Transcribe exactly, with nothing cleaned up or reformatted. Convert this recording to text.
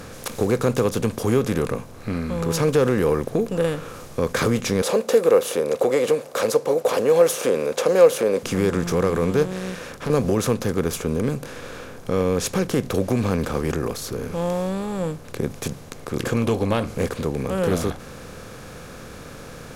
고객한테 가서 좀 보여드려라. 음. 그 상자를 열고 네. 어, 가위 중에 선택을 할 수 있는, 고객이 좀 간섭하고 관여할 수 있는, 참여할 수 있는 기회를 줘라. 그런데 음. 하나 뭘 선택을 해서 줬냐면 어, 십팔 케이 도금한 가위를 넣었어요. 음. 그, 그, 금도금한? 네, 금도금한. 음. 그래서